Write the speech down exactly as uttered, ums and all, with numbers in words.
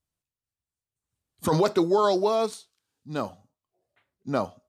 from what the world was? No, no.